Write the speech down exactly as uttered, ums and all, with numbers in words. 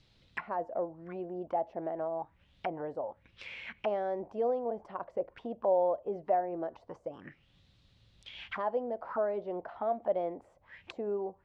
has a really detrimental end result. And dealing with toxic people is very much the same. Having the courage and confidence to